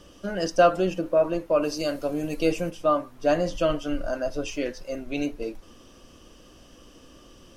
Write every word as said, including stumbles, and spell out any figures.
Johnson established a public policy and communications firm, Jannis Johnson and Associates, in Winnipeg.